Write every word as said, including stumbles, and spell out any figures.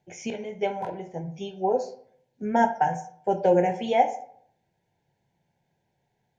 colecciones de muebles antiguos, mapas, fotografías